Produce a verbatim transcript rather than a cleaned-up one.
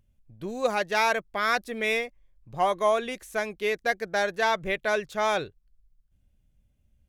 दू हजार पाँचमे भौगोलिक सङ्केतक दर्जा भेटल छल।